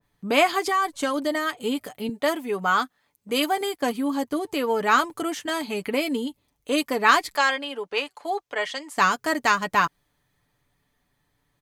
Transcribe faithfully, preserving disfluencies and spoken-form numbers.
બે હજાર ચૌદના એક ઈન્ટરવ્યૂમાં દેવને કહ્યું હતું તેઓ રામકૃષ્ણ હેગડેની એક રાજકારણી રૂપે ખૂબ પ્રશંસા કરતા હતા.